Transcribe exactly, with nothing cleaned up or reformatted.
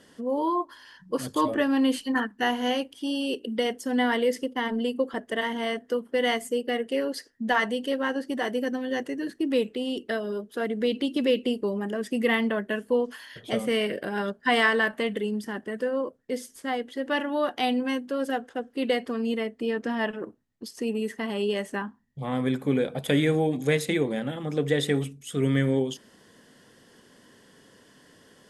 वो उसको अच्छा। प्रेमोनिशन आता है कि डेथ होने वाली है, उसकी फैमिली को खतरा है, तो फिर ऐसे ही करके उस दादी के बाद उसकी दादी खत्म हो जाती है, तो उसकी बेटी, सॉरी बेटी की बेटी को, मतलब उसकी ग्रैंड डॉटर को अच्छा। ऐसे अ, ख्याल आते हैं, ड्रीम्स आते हैं, तो इस टाइप से। पर वो एंड में तो सब सबकी डेथ होनी रहती है, तो हर सीरीज का है ही ऐसा। हाँ बिल्कुल। अच्छा ये वो वैसे ही हो गया ना, मतलब जैसे उस शुरू में वो